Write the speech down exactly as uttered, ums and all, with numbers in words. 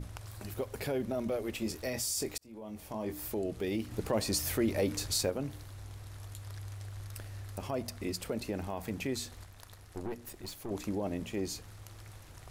You've got the code number, which is S six one five four B. The price is three eight seven. The height is twenty and a half inches. The width is forty-one inches.